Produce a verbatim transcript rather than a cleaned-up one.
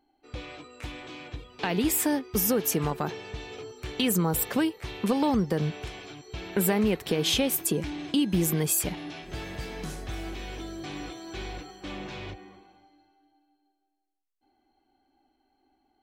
Алиса Зотимова. Из Москвы в Лондон. Заметки о счастье и бизнесе.